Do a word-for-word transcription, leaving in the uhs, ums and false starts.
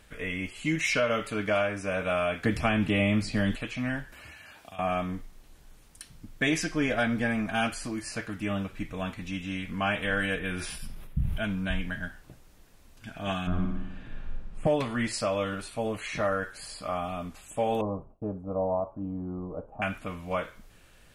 A huge shout out to the guys at uh, Good Time Games here in Kitchener. Um, basically, I'm getting absolutely sick of dealing with people on Kijiji. My area is a nightmare. Um, full of resellers, full of sharks, um, full of kids that'll offer you a tenth of what